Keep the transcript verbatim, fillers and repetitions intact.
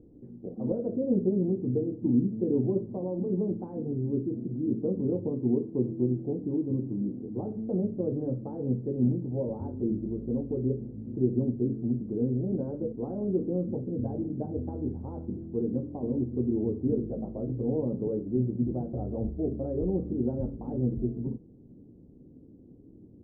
Bom, agora, para quem não entende muito bem o Twitter, eu vou te falar algumas vantagens de você seguir tanto eu quanto outros produtores de conteúdo no Twitter. Lá, justamente pelas mensagens serem muito voláteis e você não poder escrever um texto muito grande nem nada, lá é onde eu tenho a oportunidade de dar recados rápidos, por exemplo, falando sobre o roteiro que já está quase pronto, ou às vezes o vídeo vai atrasar um pouco, para eu não utilizar minha página do Facebook